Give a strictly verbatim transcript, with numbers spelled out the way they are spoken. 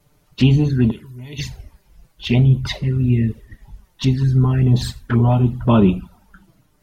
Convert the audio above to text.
Jesus with raised genitalia, Jesus minus erotic body.